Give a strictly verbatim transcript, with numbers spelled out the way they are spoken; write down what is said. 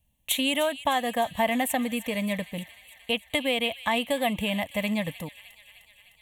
ക്ഷീരോത്പാദക ഭരണസമിതി തിരഞ്ഞെടുപ്പിൽ എട്ട് പേരെ ഐകകണ്ഠ്യേന തിരഞ്ഞെടുത്തു.